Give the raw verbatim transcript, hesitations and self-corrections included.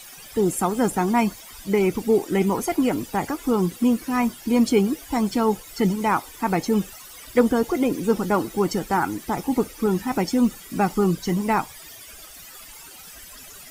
Từ sáu giờ sáng nay, để phục vụ lấy mẫu xét nghiệm tại các phường Minh Khai, Liêm Chính, Thanh Châu, Trần Hưng Đạo, Hai Bà Trưng, đồng thời quyết định dừng hoạt động của chợ tạm tại khu vực phường Hai Bà Trưng và phường Trần Hưng Đạo.